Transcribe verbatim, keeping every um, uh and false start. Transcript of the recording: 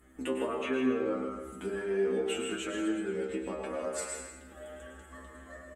După aceea de opt sute șaizeci de metri pătrați,